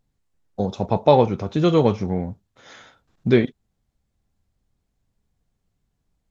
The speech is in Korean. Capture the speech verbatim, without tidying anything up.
어, 저 바빠가지고 다 찢어져가지고. 근데